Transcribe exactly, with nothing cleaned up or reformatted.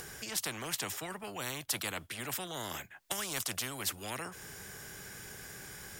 The easiest and most affordable way to get a beautiful lawn. All you have to do is water,